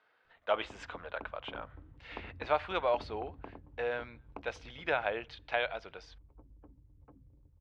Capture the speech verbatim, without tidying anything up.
Glaube ich, das ist kompletter Quatsch, ja. Es war früher aber auch so, ähm, dass die Lieder halt teil, also das